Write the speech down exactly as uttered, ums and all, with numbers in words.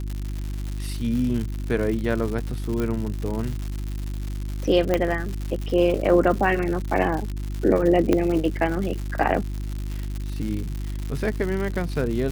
Sí, pero ahí ya los gastos suben un montón. Sí, es verdad. Es que Europa, al menos para los latinoamericanos, es caro. Sí. O sea, es que a mí me cansaría